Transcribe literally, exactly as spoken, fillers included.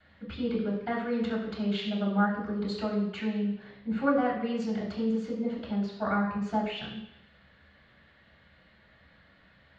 repeated with every interpretation of a markedly distorted dream, and for that reason attains a significance for our conception.